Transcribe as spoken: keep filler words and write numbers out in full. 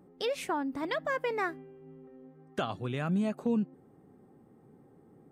এর সন্ধানও পাবে না। তাহলে আমি এখন